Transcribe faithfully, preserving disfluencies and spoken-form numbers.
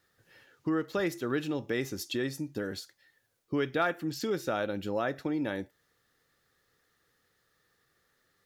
who replaced original bassist Jason Thirsk, who had died from suicide on July twenty-ninth.